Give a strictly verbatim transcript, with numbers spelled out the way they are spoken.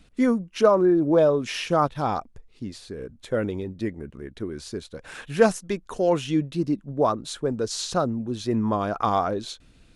"You jolly well shut up," he said, turning indignantly to his sister, "just because you did it once when the sun was in my eyes."